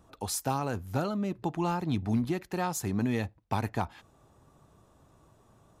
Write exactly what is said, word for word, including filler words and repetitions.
O stále velmi populární bundě, která se jmenuje parka.